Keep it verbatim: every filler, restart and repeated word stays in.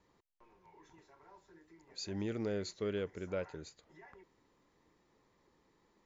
всемирная история предательств